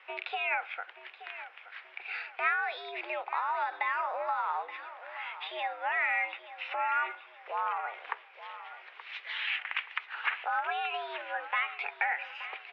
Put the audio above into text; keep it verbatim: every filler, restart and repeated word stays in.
Careful. Now Eve knew all about love. She had learned from Wall-E. Wall-E and Eve went back to Earth.